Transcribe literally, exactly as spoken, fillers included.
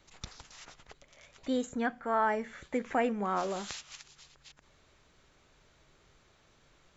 песня кайф ты поймала